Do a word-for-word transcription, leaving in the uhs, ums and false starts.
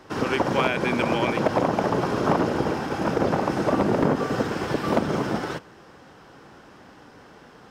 Very quiet in the morning.